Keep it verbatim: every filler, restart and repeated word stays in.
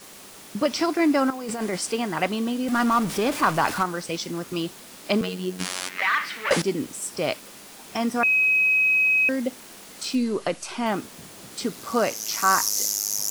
But children don't always understand that. I mean, maybe my mom did have that conversation with me, and maybe that's what didn't stick. And so I started to attempt to put chat